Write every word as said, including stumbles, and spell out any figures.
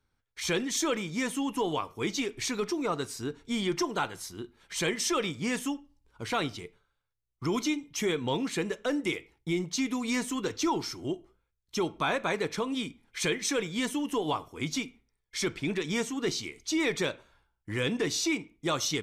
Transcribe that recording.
神设立耶稣做挽回祭是个重要的词，意义重大的词。神设立耶稣，上一节，如今却蒙神的恩典，因基督耶稣的救赎，就白白的称义。神设立耶稣做挽回祭，是凭着耶稣的血，借着人的信，要显